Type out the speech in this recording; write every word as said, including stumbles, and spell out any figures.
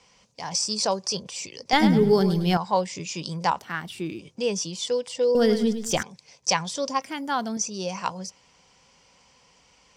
呃吸收进去了。但如果你没有后续去引导他去练习输出，或者去讲讲述他看到的东西也好，或是